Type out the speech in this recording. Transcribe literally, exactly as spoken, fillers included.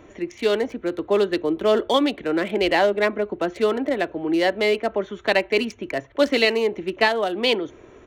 Restricciones y protocolos de control, Omicron ha generado gran preocupación entre la comunidad médica por sus características, pues se le han identificado al menos